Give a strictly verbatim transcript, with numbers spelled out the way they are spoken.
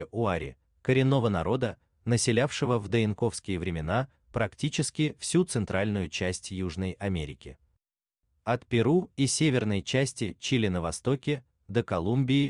уари, коренного народа, населявшего в доинковские времена практически всю центральную часть Южной Америки. От Перу и северной части Чили на востоке до Колумбии